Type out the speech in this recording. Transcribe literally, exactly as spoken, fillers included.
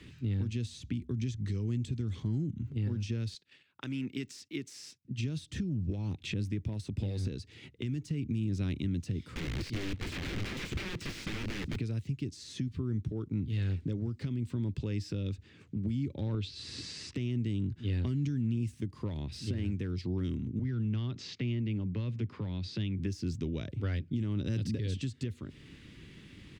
yeah. or just speak, or just go into their home, yeah. or just, I mean, it's, it's just to watch, as the Apostle Paul yeah. says, imitate me as I imitate Christ. Yeah. Because I think it's super important yeah. that we're coming from a place of, we are standing yeah. underneath the cross yeah. saying there's room. We're not standing above the cross saying this is the way. Right. You know, that, that's, that's just different.